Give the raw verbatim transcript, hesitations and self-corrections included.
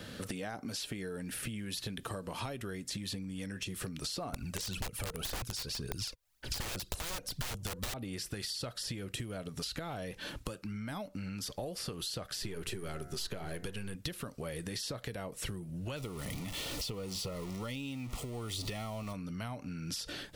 of the atmosphere and fused into carbohydrates using the energy from the sun. This is what photosynthesis is. So as plants build their bodies, they suck C O two out of the sky, but mountains also suck C O two out of the sky, but in a different way. They suck it out through weathering. So as uh, rain pours down on the mountains,